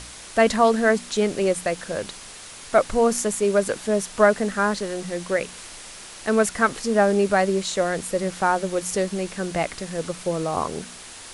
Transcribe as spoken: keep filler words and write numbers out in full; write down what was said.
They told her as gently as they could, but poor Sissy was at first broken-hearted in her grief, and was comforted only by the assurance that her father would certainly come back to her before long.